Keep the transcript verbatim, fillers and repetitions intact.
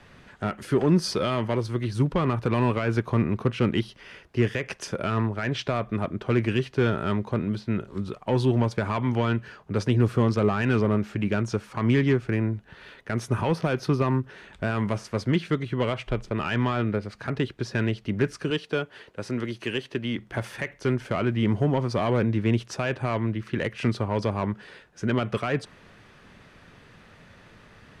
Ja, für uns äh, war das wirklich super. Nach der London-Reise konnten Kutsche und ich direkt ähm, reinstarten, hatten tolle Gerichte, ähm, konnten ein bisschen uns aussuchen, was wir haben wollen. Und das nicht nur für uns alleine, sondern für die ganze Familie, für den ganzen Haushalt zusammen. Ähm, was, was mich wirklich überrascht hat, dann einmal, und das, das kannte ich bisher nicht, die Blitzgerichte. Das sind wirklich Gerichte, die perfekt sind für alle, die im Homeoffice arbeiten, die wenig Zeit haben, die viel Action zu Hause haben. Es sind immer drei